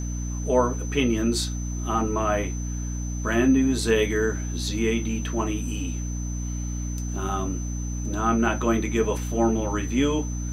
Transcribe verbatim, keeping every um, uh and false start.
or opinions on my brand new Zager Z A D twenty E. Um, now I'm not going to give a formal review